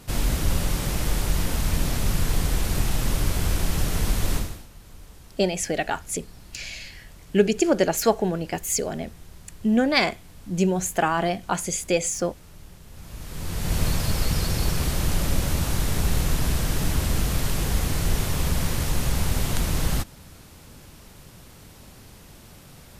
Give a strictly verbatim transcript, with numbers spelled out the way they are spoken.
e nei suoi ragazzi. L'obiettivo della sua comunicazione non è dimostrare a se stesso